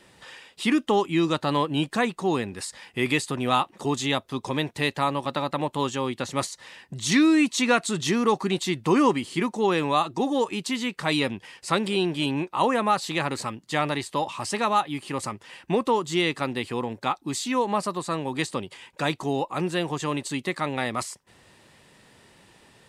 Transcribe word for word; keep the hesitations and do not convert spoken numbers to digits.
昼と夕方のにかい公演です。えー、ゲストにはコージーアップコメンテーターの方々も登場いたします。じゅういちがつじゅうろくにち土曜日昼公演はごごいちじ開演。参議院議員青山茂春さん、ジャーナリスト長谷川幸宏さん、元自衛官で評論家牛尾正人さんをゲストに外交安全保障について考えます。